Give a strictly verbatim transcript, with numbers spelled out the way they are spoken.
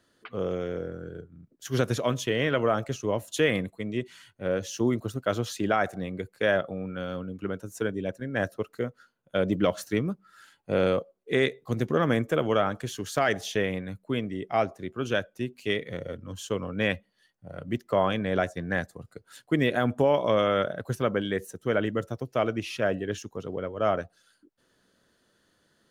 eh, scusate, on-chain, lavora anche su off-chain, quindi eh, su, in questo caso, C-Lightning, che è un, un'implementazione di Lightning Network eh, di Blockstream, eh, e contemporaneamente lavora anche su sidechain, quindi altri progetti che eh, non sono né eh, Bitcoin né Lightning Network. Quindi è un po', eh, questa è la bellezza, tu hai la libertà totale di scegliere su cosa vuoi lavorare.